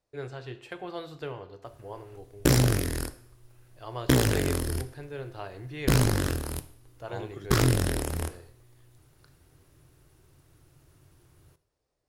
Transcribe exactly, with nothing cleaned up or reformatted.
는 사실 최고 선수들만 먼저 딱 모아놓은 거고 아마 전 세계 농구 팬들은 다 엔비에이로 다른 아, 리그 네.